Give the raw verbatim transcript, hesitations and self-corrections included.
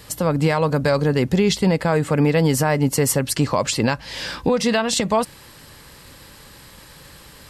nastavak dijaloga Beograda i Prištine kao i formiranje zajednice srpskih opština. Uoči današnje postavljanje